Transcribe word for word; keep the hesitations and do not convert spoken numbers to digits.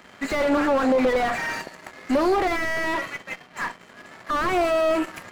बेचारे नूं फोन नहीं मिलिया। नूर हाय